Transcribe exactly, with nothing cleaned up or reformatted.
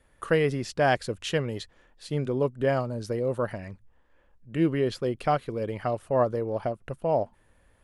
Crazy stacks of chimneys seem to look down as they overhang, dubiously calculating how far they will have to fall.